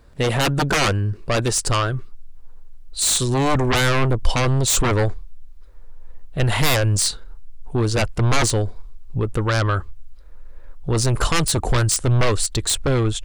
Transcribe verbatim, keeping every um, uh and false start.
They had begun, by this time, slewed round upon the swivel, and Hands, who was at the muzzle with the rammer, was in consequence the most exposed.